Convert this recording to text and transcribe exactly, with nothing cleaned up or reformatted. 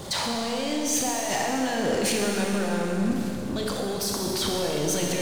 toys that, I don't know if you remember them, like old school toys, like